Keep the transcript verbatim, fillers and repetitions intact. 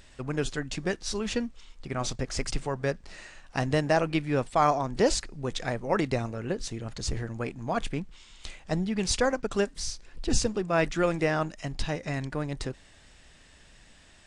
the Windows thirty-two bit solution. You can also pick sixty-four bit, and then that'll give you a file on disk, which I've already downloaded it, so you don't have to sit here and wait and watch me. And you can start up Eclipse just simply by drilling down and, and going into